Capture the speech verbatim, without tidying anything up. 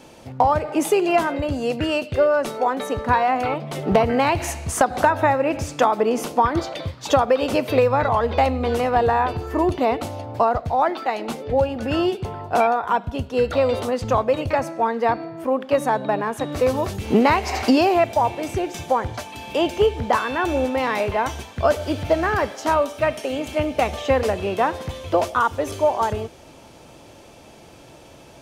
और इसीलिए हमने ये भी एक स्पॉन्ज सिखाया है। देन नेक्स्ट सबका फेवरेट स्ट्रॉबेरी स्पॉन्ज। स्ट्रॉबेरी के फ्लेवर ऑल टाइम मिलने वाला फ्रूट है और ऑल टाइम कोई भी आपकी केक है उसमें स्ट्रॉबेरी का स्पॉन्ज आप फ्रूट के साथ बना सकते हो। नेक्स्ट ये है पॉपी सीड स्पॉन्ज। एक एक दाना मुंह में आएगा और इतना अच्छा उसका टेस्ट एंड टेक्सचर लगेगा, तो आप इसको ऑरेंज